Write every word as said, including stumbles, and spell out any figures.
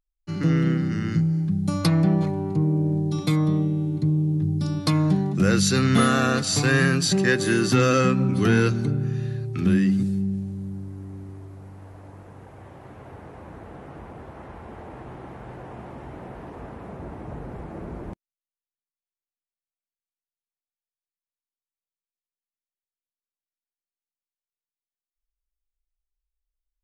Less of my sense catches up with me.